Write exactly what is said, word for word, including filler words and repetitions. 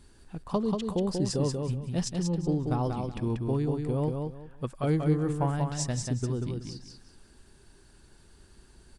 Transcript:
A college course is of inestimable value to a boy or girl of over-refined sensibilities.